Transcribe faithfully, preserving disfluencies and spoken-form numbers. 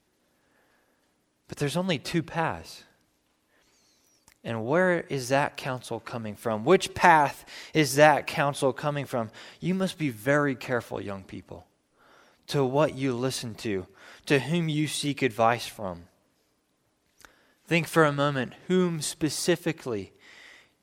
But there's only two paths. And where is that counsel coming from? Which path is that counsel coming from? You must be very careful, young people, to what you listen to, to whom you seek advice from. Think for a moment, whom specifically